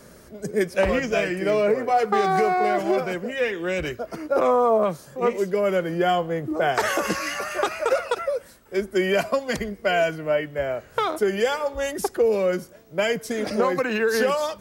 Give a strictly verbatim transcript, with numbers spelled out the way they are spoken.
Hey, he's a, you know what? He might be a good player one day, but he ain't ready. Oh, we're going on the Yao Ming fast. It's the Yao Ming fast right now. So Yao Ming scores nineteen points. Nobody here eats.